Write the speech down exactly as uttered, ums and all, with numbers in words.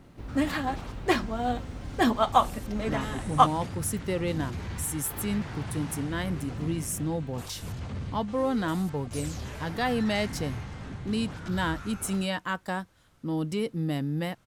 นะคะแต่ว่าแต่ว่าออกจากไม่ได้okpomọkụ sitere na sixteen to twenty-nine degrees n'ụbọchị. Ọ bụrụ na m bụ gị, agaghị m eche na itinye aka n'ụdị mmemme